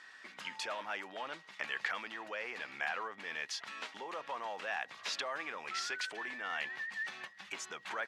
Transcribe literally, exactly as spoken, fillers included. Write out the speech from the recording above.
You tell them how you want them, and they're coming your way in a matter of minutes. Load up on all that, starting at only six forty-nine. It's the breakfast.